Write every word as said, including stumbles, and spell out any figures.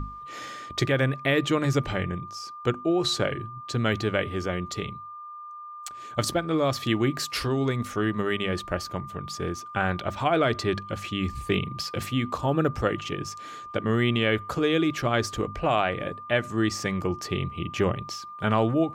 to get an edge on his opponents, but also to motivate his own team. I've spent the last few weeks trawling through Mourinho's press conferences, and I've highlighted a few themes, a few common approaches that Mourinho clearly tries to apply at every single team he joins. And I'll walk